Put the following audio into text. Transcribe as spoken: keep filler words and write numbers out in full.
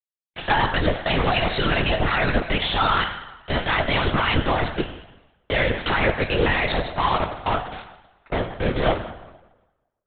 Stop in the same way as you're gonna get tired of Big Sean. This goddamn Ryan Dorsey. Their entire freaking marriage has fallen apart.